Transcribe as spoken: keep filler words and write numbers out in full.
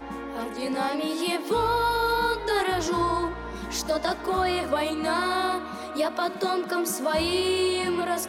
Орденами его дорожу, что такое война, я потомкам своим расскажу.